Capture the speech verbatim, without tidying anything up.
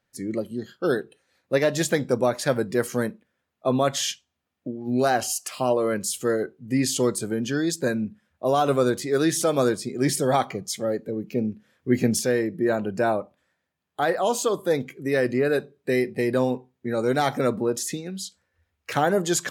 dude. Like, you're hurt. Like, I just think the Bucs have a different, a much less tolerance for these sorts of injuries than a lot of other teams, at least some other teams, at least the Rockets, right? That we can we can say beyond a doubt. I also think the idea that they they don't, you know, they're not going to blitz teams kind of just